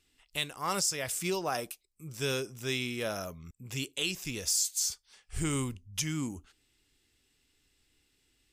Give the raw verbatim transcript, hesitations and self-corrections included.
And honestly, I feel like the the um, the atheists who do